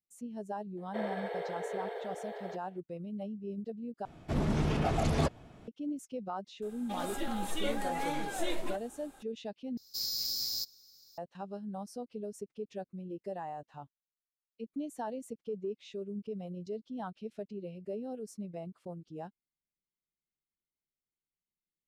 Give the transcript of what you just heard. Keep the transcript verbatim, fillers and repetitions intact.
अस्सी हजार युआन यानी पचास लाख चौसठ हजार रुपए में नई बीएमडब्ल्यू का, लेकिन इसके बाद शोरूम मालिक की मुश्किलें बढ़ गई। दरअसल जो शख्स था वह नौ सौ किलो सिक्के ट्रक में लेकर आया था। इतने सारे सिक्के देख शोरूम के मैनेजर की आंखें फटी रह गई और उसने बैंक फोन किया।